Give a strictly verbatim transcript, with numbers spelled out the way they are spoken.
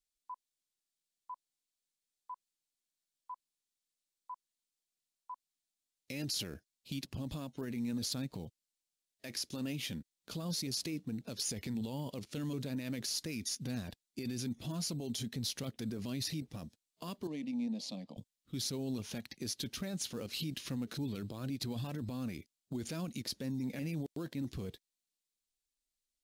Answer: heat pump operating in a cycle. Explanation: Clausius' statement of second law of thermodynamics states that it is impossible to construct a device heat pump, operating in a cycle, whose sole effect is to transfer of heat from a cooler body to a hotter body, without expending any work input.